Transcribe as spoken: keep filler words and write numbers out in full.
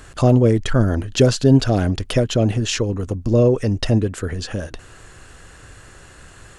Conway turned just in time to catch on his shoulder the blow intended for his head.